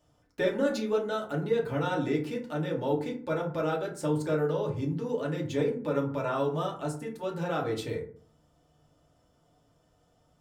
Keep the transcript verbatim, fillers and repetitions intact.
તેમના જીવનના અન્ય ઘણા લેખિત અને મૌખિક પરંપરાગત સંસ્કરણો હિન્દુ અને જૈન પરંપરાઓમાં અસ્તિત્વ ધરાવે છે.